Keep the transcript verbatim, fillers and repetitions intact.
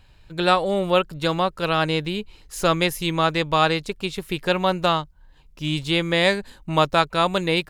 अगला होमवर्क जमा कराने दी समें-सीमा दे बारे च किश फिकरमंद आं की जे में मता कम्म नेईं